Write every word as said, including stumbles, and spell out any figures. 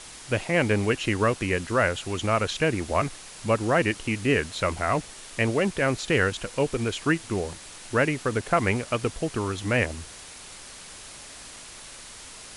The hand in which he wrote the address was not a steady one, but write it he did somehow, and went downstairs to open the street door, ready for the coming of the poulterer's man.